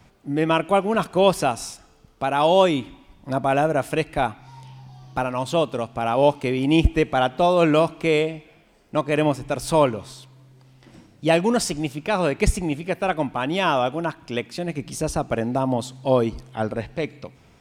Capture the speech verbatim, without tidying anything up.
me marcó algunas cosas para hoy, una palabra fresca para nosotros, para vos que viniste, para todos los que no queremos estar solos. Y algunos significados de qué significa estar acompañado, algunas lecciones que quizás aprendamos hoy al respecto.